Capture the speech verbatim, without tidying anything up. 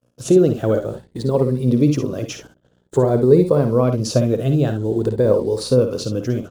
The feeling, however, is not of an individual nature, for I believe I am right in saying that any animal with a bell will serve as a madrina.